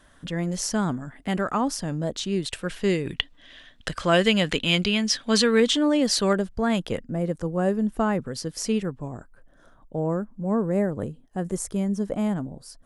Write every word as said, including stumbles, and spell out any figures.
during the summer and are also much used for food. The clothing of the Indians was originally a sort of blanket made of the woven fibers of cedar bark, or, more rarely, of the skins of animals,